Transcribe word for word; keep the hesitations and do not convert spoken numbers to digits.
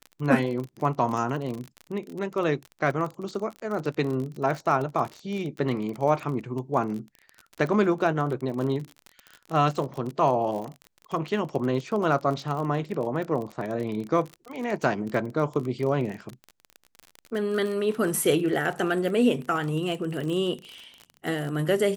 ในวันต่อมานั่นเอง นี่ นั่นก็เลยกลายเป็นว่า รู้สึกว่า เอ๊ะ มันอาจจะเป็นไลฟ์สไตล์หรือเปล่าที่เป็นอย่างงี้ เพราะว่าทำอยู่ทุก ๆ วัน แต่ก็ไม่รู้การนอนดึกเนี่ยมันมี เอ่อ ส่งผลต่อความคิดของผมในช่วงเวลาตอนเช้าไหม ที่แบบว่าไม่โปร่งใส อะไรอย่างงี้ ก็ไม่แน่ใจเหมือนกัน ก็คุณบีคิดว่ายังไงครับ? มัน มันมีผลเสียอยู่แล้ว แต่มันจะไม่เห็นตอนนี้ไงคุณโทนี่ เอ่อ มันก็จะ